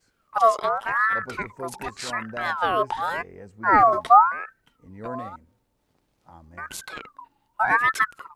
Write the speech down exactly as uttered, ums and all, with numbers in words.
Help us to focus on that for this day as we come. In your name, amen.